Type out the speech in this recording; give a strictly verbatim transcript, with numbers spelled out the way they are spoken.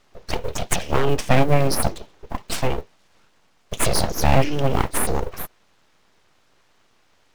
Trade farmers for decisions are relaxed.